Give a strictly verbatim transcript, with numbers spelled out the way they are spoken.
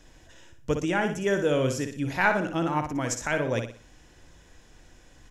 But the idea, though, is if you have an unoptimized title, like